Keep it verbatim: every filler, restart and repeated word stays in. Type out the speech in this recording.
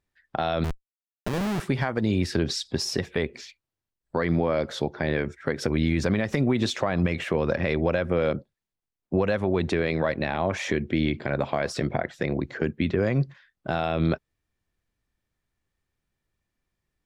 Um, I don't know if we have any sort of specific frameworks or kind of tricks that we use. I mean, I think we just try and make sure that, hey, whatever whatever we're doing right now should be kind of the highest impact thing we could be doing. Um,